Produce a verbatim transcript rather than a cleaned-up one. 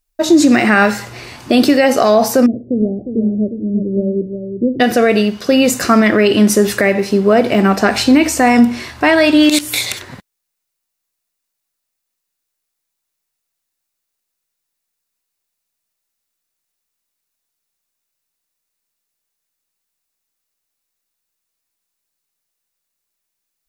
questions you might have. Thank you guys all so much for watching. If you've done so already, please comment, rate, and subscribe if you would, and I'll talk to you next time. Bye, ladies.